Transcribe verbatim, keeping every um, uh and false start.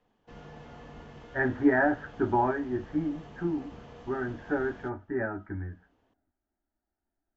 And he asked the boy if he, too, were in search of the alchemist.